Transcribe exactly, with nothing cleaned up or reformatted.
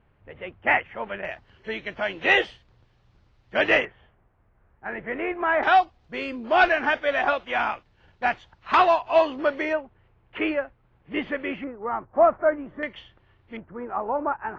They take cash over there. So you can turn this to this. And if you need my help, be more than happy to help you out. That's Haller Oldsmobile, Kia, Mitsubishi. We're on four thirty-six between Aloma and